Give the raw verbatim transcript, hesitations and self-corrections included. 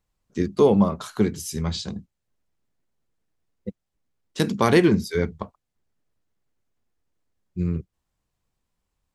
っていうと、まあ、隠れて吸いましたね。ちゃんとバレるんですよ、やっぱ。うん。